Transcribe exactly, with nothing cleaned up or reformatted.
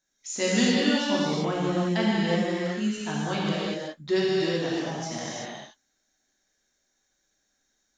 Ces mesures sont des moyennes annuelles prises à moyenne de de la frontière.